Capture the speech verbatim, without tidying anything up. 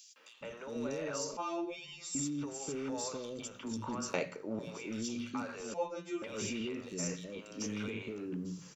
and nowhere else are we so forced into contact with each other duration as in the train.